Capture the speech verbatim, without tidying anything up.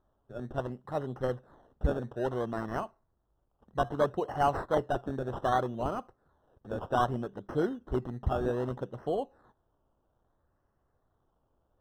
and Kevin, cousin Kev, Kevin Porter remain out. But do they put House straight back into the starting lineup? Do they start him at the two, keeping Kodarenik at the four?